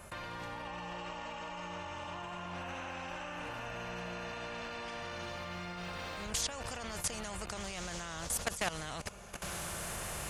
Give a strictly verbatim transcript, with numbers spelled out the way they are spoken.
Mszę koronacyjną wykonujemy na specjalne okazje.